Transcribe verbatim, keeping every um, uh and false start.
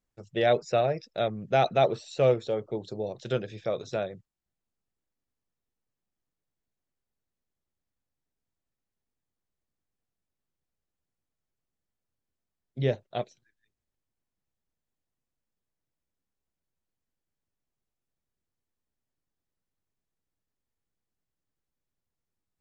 of the outside. Um, that that was so so cool to watch. I don't know if you felt the same. Yeah, absolutely.